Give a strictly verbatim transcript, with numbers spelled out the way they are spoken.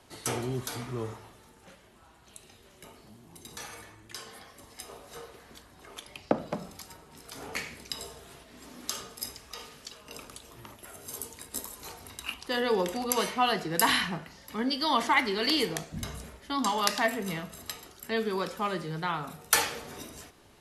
Oh, siglo.这是我姑给我挑了几个大的，我说你跟我刷几个栗子，正好我要拍视频，他就给我挑了几个大的。